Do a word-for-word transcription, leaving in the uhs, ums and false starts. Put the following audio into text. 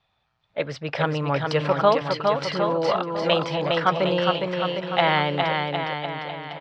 It was becoming, it was becoming more difficult, more difficult to, to, to maintain a company, company and, and, and, and